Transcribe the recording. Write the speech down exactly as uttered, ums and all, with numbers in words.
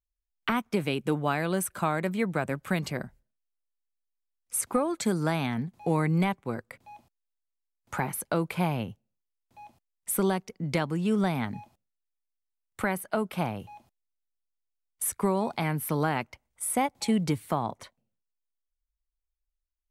Activate the wireless card of your Brother printer. Scroll to LAN or Network. Press OK. Select W LAN. Press OK. Scroll and select Set to Default.